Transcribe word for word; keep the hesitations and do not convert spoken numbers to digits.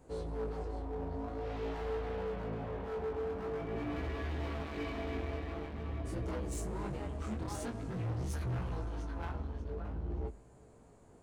Ce talisman est plus de cinq millions d'Israéliens.